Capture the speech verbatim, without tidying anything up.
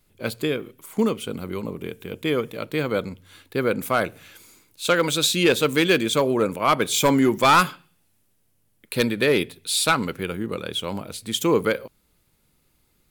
Altså det er hundrede procent har vi undervurderet det, og det, er, og det, har, været en, det har været en fejl. Så kan man så sige, at så vælger de så Roland Vrabet, som jo var kandidat sammen med Peter Hyberla i sommer. Altså de stod